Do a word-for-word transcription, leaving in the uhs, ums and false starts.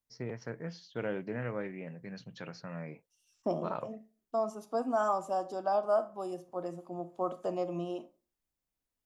Sí, eso es verdad, el dinero va y viene, tienes mucha razón ahí. Sí, Wow. entonces pues nada, o sea, yo la verdad voy es por eso, como por tener mi,